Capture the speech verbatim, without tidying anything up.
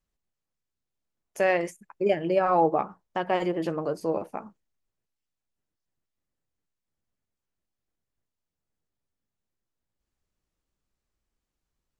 再撒一点料吧，大概就是这么个做法。